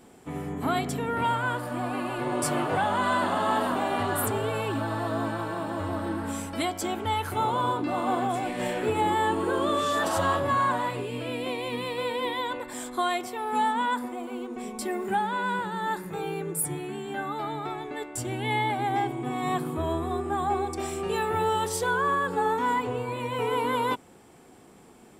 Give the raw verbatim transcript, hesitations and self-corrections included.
Heute Rachem, Terachem, Zion, V'tivnei Chomot, Yerushalayim. Heute Rachem, Terachem, Zion, V'tivnei Chomot, Yerushalayim.